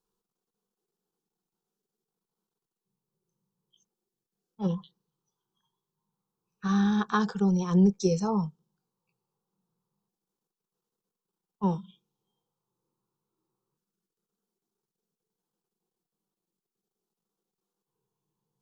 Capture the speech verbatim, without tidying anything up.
어. 아, 아, 그러네. 안 느끼해서. 어.